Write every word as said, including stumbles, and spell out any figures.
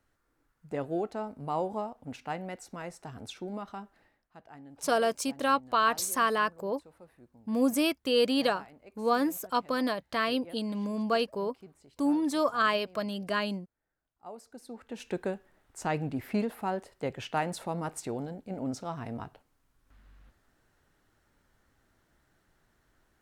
चलचित्र पाठशालाको मुझे तेरी र ones upon a time in मुम्बईको तुम जो आए पनि गाइन्। Ausgesuchte Stücke zeigen die Vielfalt der Gesteinsformationen in unserer Heimat.